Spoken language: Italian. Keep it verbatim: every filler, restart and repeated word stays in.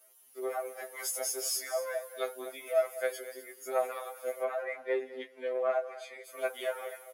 Durante questa sessione, la Goodyear fece utilizzare la Ferrari degli pneumatici Fladiana.